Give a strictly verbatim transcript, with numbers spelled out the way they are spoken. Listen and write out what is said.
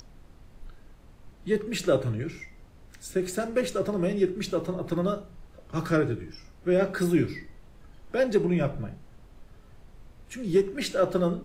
yetmiş ile atanıyor. seksen beş ile atanamayan yetmiş ile atan, atanana hakaret ediyor. Veya kızıyor. Bence bunu yapmayın. Çünkü yetmiş ile atanan